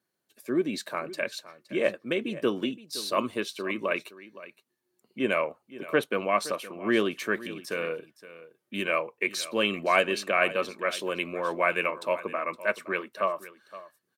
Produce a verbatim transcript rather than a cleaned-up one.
through these contexts, yeah, maybe delete some history, like, you know, the Chris Benoit stuff's really tricky to, you know, explain why this guy doesn't wrestle anymore, or why they don't talk about him. That's really tough.